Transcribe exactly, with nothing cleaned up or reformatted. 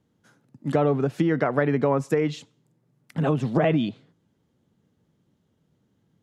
got over the fear, got ready to go on stage, and I was ready.